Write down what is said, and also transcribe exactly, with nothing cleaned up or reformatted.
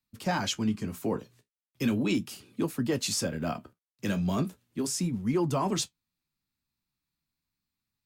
cash when you can afford it. In a week, you'll forget you set it up. In a month, you'll see real dollars